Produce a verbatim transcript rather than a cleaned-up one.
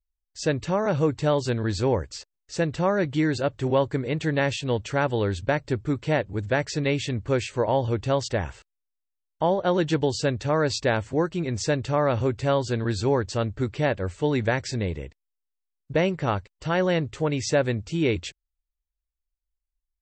Santara Hotels and Resorts. Santara gears up to welcome international travelers back to Phuket with vaccination push for all hotel staff. All eligible Santara staff working in Santara Hotels and Resorts on Phuket are fully vaccinated. Bangkok, Thailand twenty-seven T H